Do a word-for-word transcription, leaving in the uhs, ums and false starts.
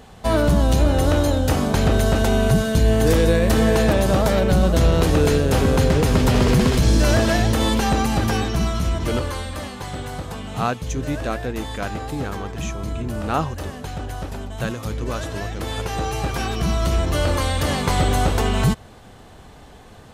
আজ যদি টাটার এই গাড়িটি আমাদের সঙ্গী না হতো তাহলে হয়তো আজ তোমাকে